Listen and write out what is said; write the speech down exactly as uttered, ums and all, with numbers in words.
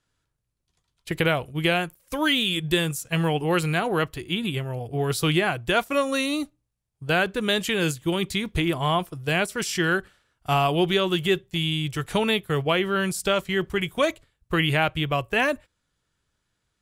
Check it out. We got three dense emerald ores, and now we're up to eighty emerald ores. So yeah, definitely that dimension is going to pay off. That's for sure. Uh, we'll be able to get the draconic or wyvern stuff here pretty quick. Pretty happy about that.